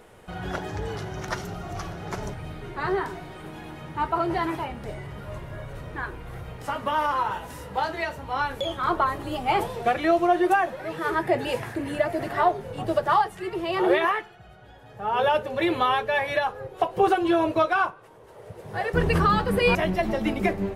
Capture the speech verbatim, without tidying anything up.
हाँ हाँ हाँ पहुंच जाना टाइम पे। हाँ शाबाश, बांध लिया सामान? हाँ बांध लिए हैं। कर लियो पूरा जुगाड़? हाँ हाँ कर लिए। तुम हीरा तो दिखाओ, ये तो बताओ असली में है या नहीं? साला तुम्हारी माँ का हीरा, पप्पू समझो हमको का? अरे पर दिखाओ तो सही। चल चल जल्दी निकल।